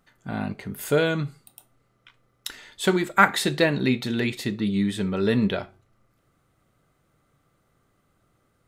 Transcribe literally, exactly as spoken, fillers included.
and confirm. So we've accidentally deleted the user Melinda.